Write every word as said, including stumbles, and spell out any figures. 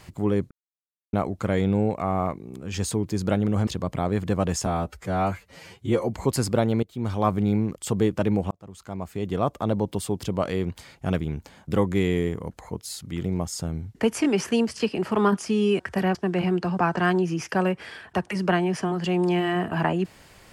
kvůli na Ukrajinu a že jsou ty zbraně mnohem třeba právě v devadesátkách. Je obchod se zbraněmi tím hlavním, co by tady mohla ta ruská mafie dělat, anebo to jsou třeba i, já nevím, drogy, obchod s bílým masem? Teď si myslím z těch informací, které jsme během toho pátrání získali, tak ty zbraně samozřejmě hrají